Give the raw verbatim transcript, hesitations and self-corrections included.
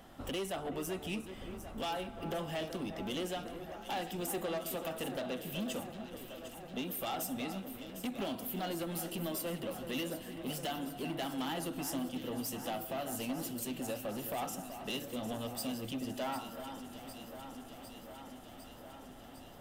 três arrobas aqui, vai dar o reto item, beleza? Aí aqui você coloca sua carteira da B E P vinte, ó, bem fácil mesmo. E pronto, finalizamos aqui nosso airdrop, beleza? Ele dá, ele dá mais opção aqui para você estar tá fazendo, se você quiser fazer, faça, beleza? Tem algumas opções aqui, visitar